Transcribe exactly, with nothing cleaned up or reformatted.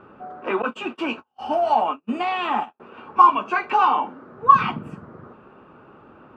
Hey, what you think? Oh, nah. Mama, try come. What?